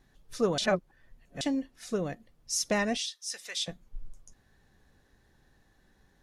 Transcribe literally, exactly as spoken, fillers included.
fluent. Russian, fluent. Spanish, sufficient.